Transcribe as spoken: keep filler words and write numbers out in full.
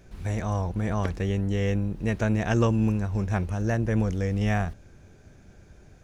ไม่ออกไม่ออกใจเย็นๆเนี่ยตอนนี้อารมณ์มึงอะหุนหันพลันแล่นไปหมดเลยเนี่ย